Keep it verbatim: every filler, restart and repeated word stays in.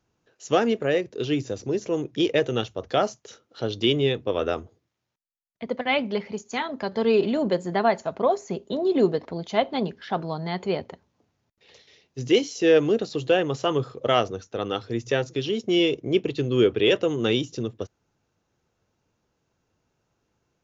С вами проект «Жить со смыслом», и это наш подкаст «Хождение по водам». Это проект для христиан, которые любят задавать вопросы и не любят получать на них шаблонные ответы. Здесь мы рассуждаем о самых разных сторонах христианской жизни, не претендуя при этом на истину в последнем.